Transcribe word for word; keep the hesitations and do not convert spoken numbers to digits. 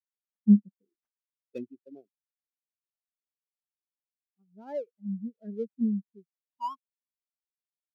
Thank you so much. All right, and you are listening to Talk